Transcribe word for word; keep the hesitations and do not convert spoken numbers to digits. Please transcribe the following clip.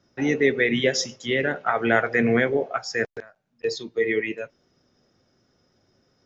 Nadie debería siquiera hablar de nuevo acerca de superioridad.